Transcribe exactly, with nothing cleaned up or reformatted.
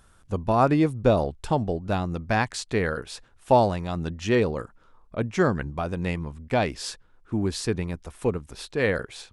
The body of Bell tumbled down the back stairs, falling on the jailer, a German by the name of Geiss, who was sitting at the foot of the stairs.